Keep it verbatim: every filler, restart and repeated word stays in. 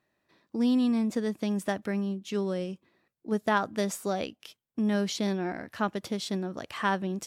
leaning into the things that bring you joy without this like notion or competition of like having